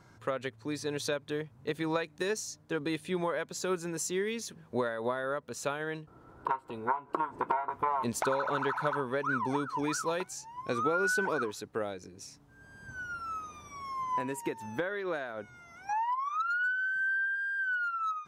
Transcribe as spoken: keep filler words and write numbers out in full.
Project Police Interceptor. If you like this, there'll be a few more episodes in the series where I wire up a siren, testing one, two, install undercover red and blue police lights, as well as some other surprises. And this gets very loud.